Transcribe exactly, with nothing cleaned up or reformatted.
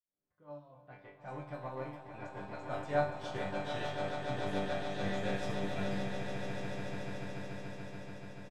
Tylko takie cały kawałek, a następna stacja Świętokrzyż.